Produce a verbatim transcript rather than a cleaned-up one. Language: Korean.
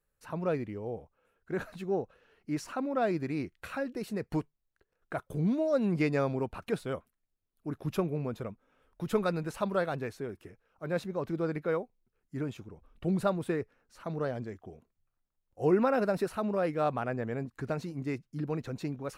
사무라이들이요. 그래가지고 이 사무라이들이 칼 대신에 붓, 그러니까 공무원 개념으로 바뀌었어요. 우리 구청 공무원처럼. 구청 갔는데 사무라이가 앉아있어요. 이렇게. 안녕하십니까? 어떻게 도와드릴까요? 이런 식으로. 동사무소에 사무라이 앉아있고. 얼마나 그 당시에 사무라이가 많았냐면은 그 당시 이제 일본의 전체 인구가